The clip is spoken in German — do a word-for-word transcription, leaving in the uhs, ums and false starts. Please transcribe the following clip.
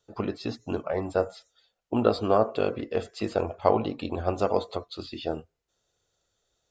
Polizisten im Einsatz, um das Nordderby F C Sankt Pauli gegen Hansa Rostock zu sichern.